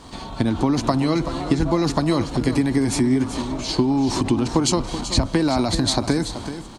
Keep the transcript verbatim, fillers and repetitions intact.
en el pueblo español, y es el pueblo español el que tiene que decidir su futuro. Es por eso que se apela a la sensatez